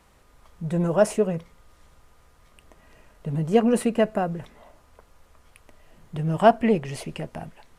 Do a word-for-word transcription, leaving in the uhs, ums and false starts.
de me rassurer, de me dire que je suis capable, de me rappeler que je suis capable.